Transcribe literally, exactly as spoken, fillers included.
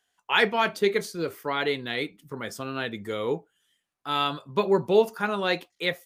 I bought tickets to the Friday night for my son and I to go. Um, but we're both kind of like, if